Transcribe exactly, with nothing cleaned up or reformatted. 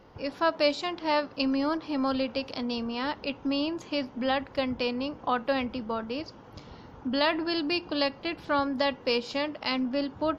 If a patient have immune hemolytic anemia, it means his blood containing autoantibodies. Blood will be collected from that patient and will put